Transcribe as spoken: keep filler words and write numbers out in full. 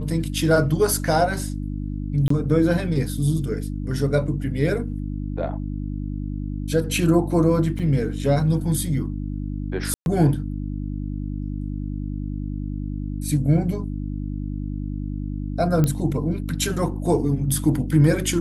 tenho que tirar duas caras em do- dois arremessos, os dois. Vou jogar pro primeiro. Tá. Já tirou coroa de primeiro, já não conseguiu. Fechou. Segundo. Segundo. Ah, não, desculpa. Um tirou. co- um, Desculpa, o primeiro tirou